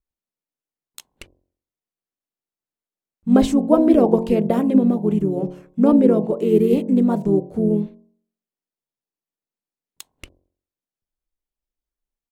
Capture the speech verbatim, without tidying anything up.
Macungwa mirongo kenda nimo magurirwo, no mirongo ĩrĩ nĩ mathũku.